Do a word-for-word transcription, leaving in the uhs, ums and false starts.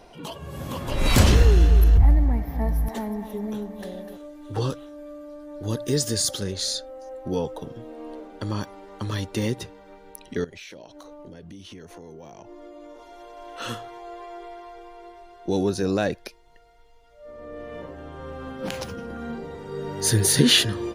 Kind of my first time doing this. What? What is this place? Welcome. Am I, am I dead? You're in shock. You might be here for a while. What was it like? Sensational.